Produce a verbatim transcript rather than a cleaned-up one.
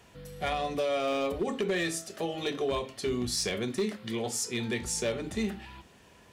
And uh, water-based only go up to seventy, gloss index seventy.